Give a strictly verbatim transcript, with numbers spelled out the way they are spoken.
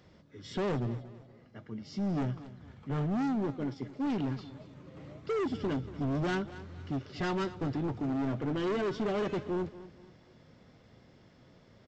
El sobre, la policía, los niños con las escuelas, todo eso es una actividad que llama Construimos Comunidad. Pero me voy a decir ahora que es como